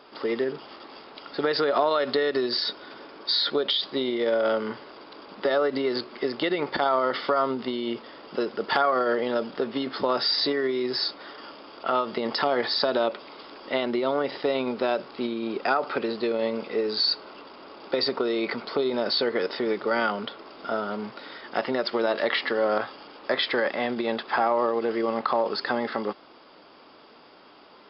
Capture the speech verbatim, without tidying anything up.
completed. So basically all I did is switch the um, the L E D is is getting power from the the, the power, you know, the V plus series of the entire setup, and the only thing that the output is doing is basically completing that circuit through the ground. Um, I think that's where that extra extra ambient power, or whatever you want to call it, was coming from before.